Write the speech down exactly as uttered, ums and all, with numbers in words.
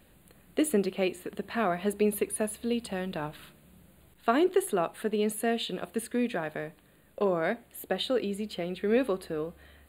This indicates that the power has been successfully turned off. Find the slot for the insertion of the screwdriver, or Special Easy Change Removal tool,